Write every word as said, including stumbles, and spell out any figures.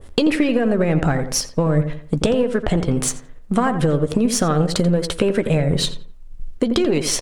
Intrigue on the Ramparts, or The Day of Repentance, vaudeville with new songs to the most favorite airs. The Deuce,